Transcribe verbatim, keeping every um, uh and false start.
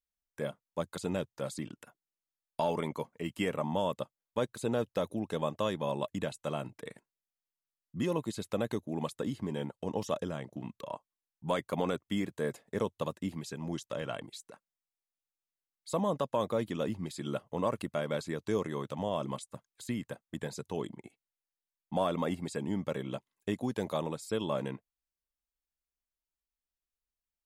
lähteä, vaikka se näyttää siltä. Aurinko ei kierrä maata, vaikka se näyttää kulkevan taivaalla idästä länteen. Biologisesta näkökulmasta ihminen on osa eläinkuntaa, vaikka monet piirteet erottavat ihmisen muista eläimistä. Samaan tapaan kaikilla ihmisillä on arkipäiväisiä teorioita maailmasta ja siitä, miten se toimii. Maailma ihmisen ympärillä ei kuitenkaan ole sellainen,